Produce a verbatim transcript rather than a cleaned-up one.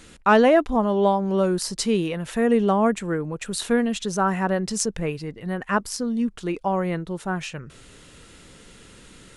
I lay upon a long, low settee in a fairly large room which was furnished as I had anticipated in an absolutely oriental fashion.